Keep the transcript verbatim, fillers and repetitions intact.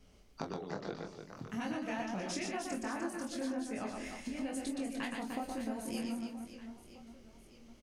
Hallo Katrin. Hallo Berthold, schön, dass du da bist und schön, dass wir auch hier, dass du jetzt einfach fortführen, was eben